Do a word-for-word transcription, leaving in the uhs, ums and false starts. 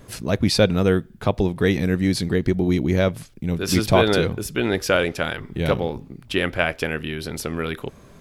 like we said, another couple of great interviews and great people we, we have, you know, this we've talked to. A, this has been an exciting time. Yeah. A couple jam-packed interviews and some really cool